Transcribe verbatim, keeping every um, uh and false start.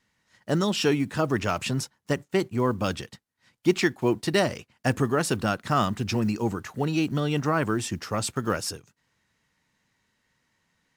And they'll show you coverage options that fit your budget. Get your quote today at Progressive dot com to join the over twenty-eight million drivers who trust Progressive.